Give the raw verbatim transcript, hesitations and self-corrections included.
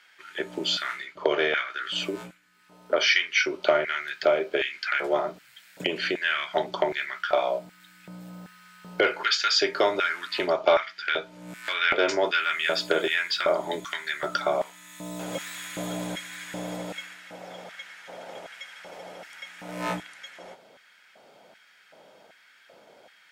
e Busan in Corea del Sud, a Hsinchu, Tainan e Taipei in Taiwan, infine a Hong Kong e Macao. Per questa seconda e ultima parte parleremo della mia esperienza a Hong Kong e Macao.